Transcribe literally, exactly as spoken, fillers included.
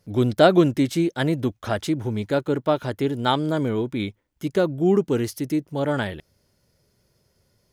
गुंतागुंतीची आनी दुख्खाची भुमिका करपा खातीर नामना मेळोवपी, तिका गूढ परिस्थितींत मरण आयलें.